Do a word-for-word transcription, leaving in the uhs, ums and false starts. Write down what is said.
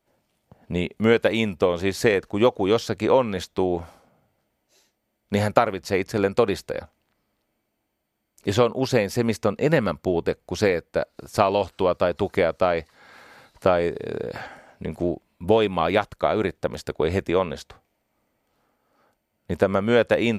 Niin myötäinto on siis se, että kun joku jossakin onnistuu, niin hän tarvitsee itselleen todistajan. Ja se on usein se, mistä on enemmän puute kuin se, että saa lohtua tai tukea tai, tai äh, niin kuin voimaa jatkaa yrittämistä, kun ei heti onnistu. Niin tämä myötäinto